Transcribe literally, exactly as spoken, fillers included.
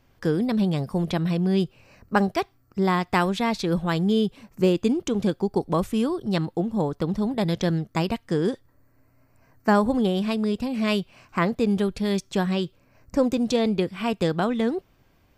cử năm hai không hai không bằng cách là tạo ra sự hoài nghi về tính trung thực của cuộc bỏ phiếu nhằm ủng hộ Tổng thống Donald Trump tái đắc cử. Vào hôm ngày hai mươi tháng hai, hãng tin Reuters cho hay, thông tin trên được hai tờ báo lớn